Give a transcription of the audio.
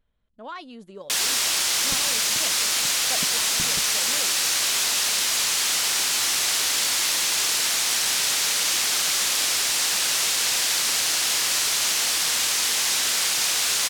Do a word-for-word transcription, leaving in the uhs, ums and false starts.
Now I use the old. Not only to kick, but to move.